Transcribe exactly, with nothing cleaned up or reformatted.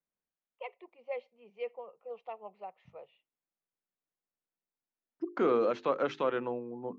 O que é que tu quiseste dizer com que eles estavam a gozar com os fãs? Porque a histó a história não não